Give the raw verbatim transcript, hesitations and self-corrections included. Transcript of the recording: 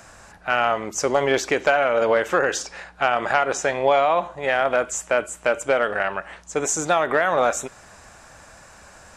Um, so let me just get that out of the way first. Um, how to sing well, yeah, that's, that's, that's better grammar. So this is not a grammar lesson.